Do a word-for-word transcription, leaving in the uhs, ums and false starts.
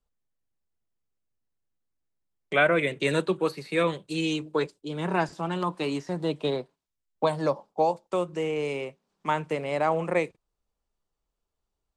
Claro, yo entiendo tu posición y pues tienes razón en lo que dices de que pues los costos de mantener a un recurso